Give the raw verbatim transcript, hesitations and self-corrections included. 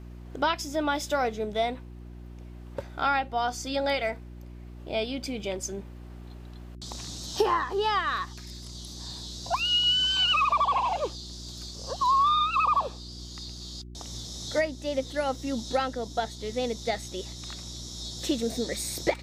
The box is in my storage room then. Alright, boss. See you later. Yeah, you too, Jensen. Yeah, yeah! Great day to throw a few Bronco Busters, ain't it, Dusty? Teach them some respect.